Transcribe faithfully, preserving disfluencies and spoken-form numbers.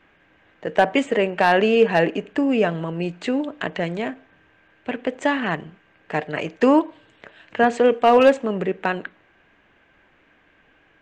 Tetapi seringkali hal itu yang memicu adanya perpecahan. Karena itu, Rasul Paulus memberi